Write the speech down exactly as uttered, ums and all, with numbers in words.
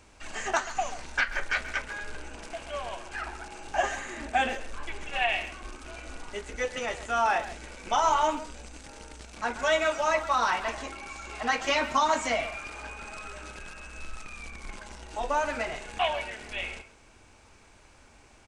It's a good thing I saw it. Mom! I'm playing on Wi-Fi and I can't and I can't pause it. Hold on a minute. Oh, in your face.